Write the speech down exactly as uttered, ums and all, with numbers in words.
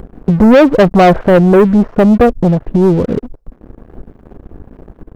Ideas of my friend may be summed up in a few words.